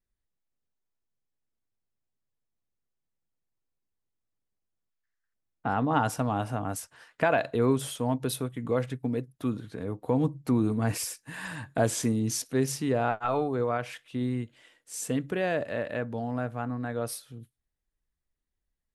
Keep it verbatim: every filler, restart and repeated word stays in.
Ah, massa, massa, massa. Cara, eu sou uma pessoa que gosta de comer tudo. Eu como tudo, mas assim, especial, eu acho que sempre é, é, é bom levar num negócio.